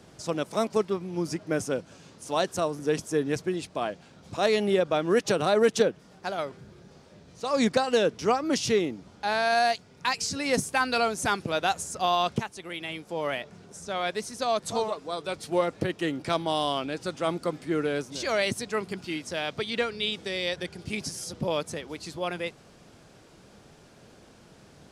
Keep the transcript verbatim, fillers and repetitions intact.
Von der Frankfurter Musikmesse twenty sixteen. Jetzt bin ich bei Pioneer, beim Richard. Hi, Richard. Hello. So you got a drum machine? Uh, actually, a standalone sampler. That's our category name for it. So uh, this is our tour. Oh, well, that's word picking. Come on, it's a drum computer, isn't it? Sure, it's a drum computer, but you don't need the the computer to support it, which is one of it.